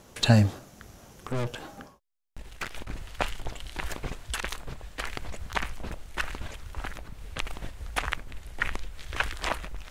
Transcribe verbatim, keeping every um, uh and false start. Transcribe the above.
time. Great.